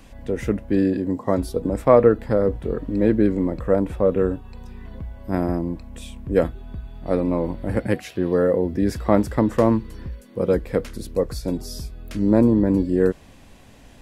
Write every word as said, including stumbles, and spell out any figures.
There should be even coins that my father kept, or maybe even my grandfather. And yeah, I don't know actually where all these coins come from, but I kept this box since many, many years.